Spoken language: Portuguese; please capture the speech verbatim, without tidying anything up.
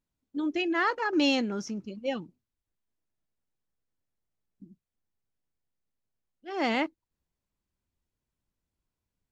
Não tem nada a menos, entendeu? É,